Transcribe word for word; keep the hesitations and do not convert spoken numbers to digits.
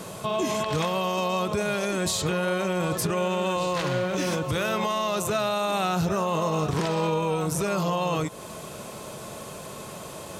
داد عشقت را به ما زهرا روزه های